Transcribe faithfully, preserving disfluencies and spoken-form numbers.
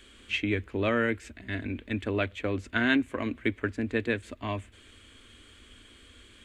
Shia clerics and intellectuals and from representatives of